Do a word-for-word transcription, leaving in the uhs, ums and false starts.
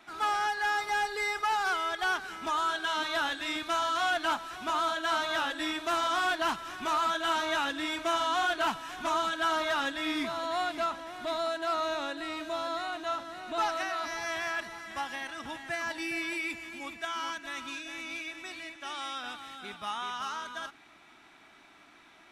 Mala yali mala, mala yali mala, mala yali mala, mala yali mala, mala yali mala, mala yali mala. बगैर बगैर हुब्बे अली मुद्दा नहीं मिलता इबादत